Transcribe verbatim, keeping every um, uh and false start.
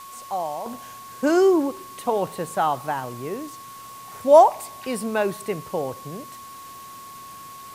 of who taught us our values, what is most important,